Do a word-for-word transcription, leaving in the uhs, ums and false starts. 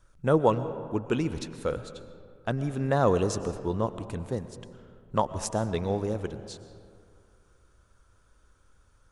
No one would believe it at first, and even now Elizabeth will not be convinced, notwithstanding all the evidence.